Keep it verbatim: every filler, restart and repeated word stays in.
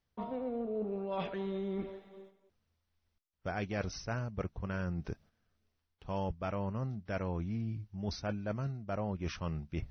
و اگر صبر کنند تا بر آنان درایی مسلماً برایشان بهتر